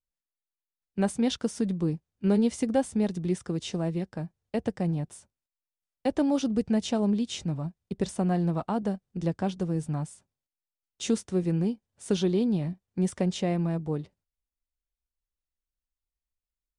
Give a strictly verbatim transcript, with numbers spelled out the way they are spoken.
Насмешка судьбы, но не всегда смерть близкого человека – это конец. Это может быть началом личного и персонального ада для каждого из нас. Чувство вины, сожаление, нескончаемая боль.